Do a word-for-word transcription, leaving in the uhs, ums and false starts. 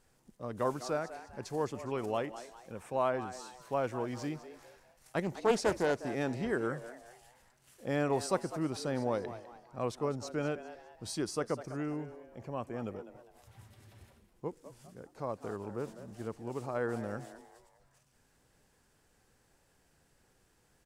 uh, garbage sack. I tore it so it's really light and it flies, it flies real easy. I can place that at the end here and it'll suck it through the same way. I'll just go ahead and spin it. You'll see it suck up through and come out the end of it. Whoop, got caught there a little bit. Get up a little bit higher in there.